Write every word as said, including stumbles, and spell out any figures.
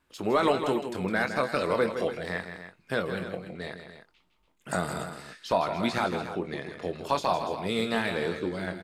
สมมุติว่าลงทุนสมมุตินะถ้าเกิดว่าเป็นผมนะฮะถ้าเกิดว่าเป็นผมเนี่ยสอนวิชาลงทุนเนี่ยผมข้อสอบผมนี่ง่ายๆเลยก็คือว่า